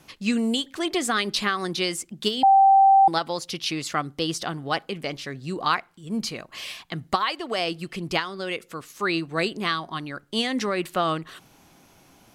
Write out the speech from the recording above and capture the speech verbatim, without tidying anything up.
Uniquely designed challenges, game levels to choose from based on what adventure you are into. And by the way, you can download it for free right now on your Android phone.